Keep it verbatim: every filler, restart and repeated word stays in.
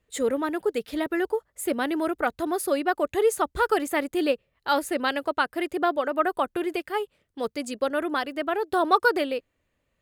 ଚୋରମାନଙ୍କୁ ଦେଖିଲାବେଳକୁ ସେମାନେ ମୋର ପ୍ରଥମ ଶୋଇବା କୋଠରୀ ସଫା କରିସାରିଥିଲେ, ଆଉ ସେମାନଙ୍କ ପାଖରେ ଥିବା ବଡ଼ ବଡ଼ କଟୁରୀ ଦେଖାଇ ମୋତେ ଜୀବନରୁ ମାରିଦେବାର ଧମକ ଦେଲେ ।